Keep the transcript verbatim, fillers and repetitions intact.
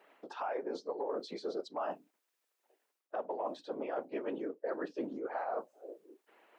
The tithe is the Lord's. He says, it's mine. That belongs to me. I've given you everything you have.